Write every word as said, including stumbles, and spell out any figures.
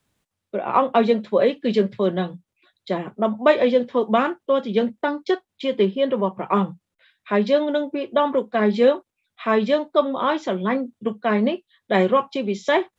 ông ở dân thuế cứ dân thuế nâng chả đâm bay ở dân thuế bán tôi thì dân tăng chất chia thể hiện được vào ông hai dân nâng bị đom rụt cài dương hai dân công ói sẵn lanh rụt cài nít đại rộp chi bị sách